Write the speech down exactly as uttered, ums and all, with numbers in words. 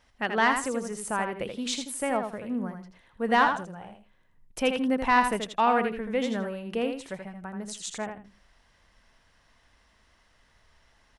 At last it was decided that he should sail for England without delay, taking the passage already provisionally engaged for him by Mister Stretton.